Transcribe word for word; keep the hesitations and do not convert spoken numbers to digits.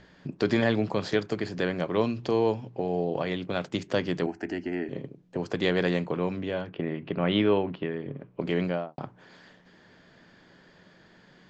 ¿Tú tienes algún concierto que se te venga pronto o hay algún artista que te gustaría que te gustaría ver allá en Colombia que, que no ha ido o que, o que venga